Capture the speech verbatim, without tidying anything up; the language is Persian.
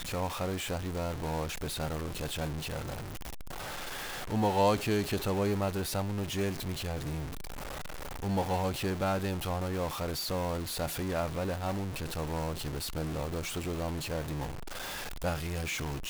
که آخر شهریور باهاش پسرا رو کچل میکردن. اون موقع ها که کتابای مدرسمون رو جلد میکردیم، اون موقع ها که بعد امتحانای آخر سال صفحه اول همون کتابا که بسم الله داشت رو جدا میکردیم و بقیه‌شو